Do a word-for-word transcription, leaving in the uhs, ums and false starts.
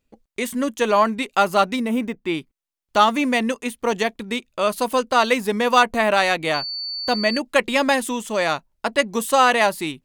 ਇਸ ਨੂੰ ਚਲਾਉਣ ਦੀ ਆਜ਼ਾਦੀ ਨਹੀਂ ਦਿੱਤੀ ਤਾਂ ਵੀ ਮੈਨੂੰ ਇਸ ਪ੍ਰੋਜੈਕਟ ਦੀ ਅਸਫ਼ਲਤਾ ਲਈ ਜ਼ਿੰਮੇਵਾਰ ਠਹਿਰਾਇਆ ਗਿਆ ਤਾਂ ਮੈਨੂੰ ਘਟੀਆ ਮਹਿਸੂਸ ਹੋਇਆ ਅਤੇ ਗੁੱਸਾ ਆ ਰਿਹਾ ਸੀ।